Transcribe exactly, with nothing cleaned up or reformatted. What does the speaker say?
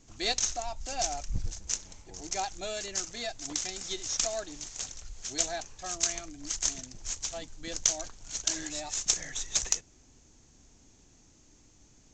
Bit's stopped up. If we got mud in our bit and we can't get it started, we'll have to turn around and, and take the bit apart, clear it out. There's his tip.